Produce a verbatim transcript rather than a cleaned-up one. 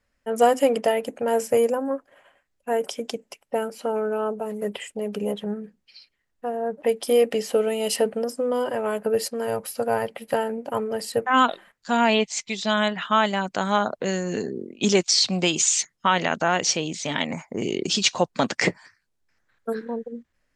Yani zaten gider gitmez değil ama belki gittikten sonra ben de düşünebilirim. Ee, peki bir sorun yaşadınız mı ev arkadaşınla, yoksa gayet güzel anlaşıp? Ya gayet güzel, hala daha e, iletişimdeyiz. Hala da şeyiz yani, e, hiç kopmadık. Anladım.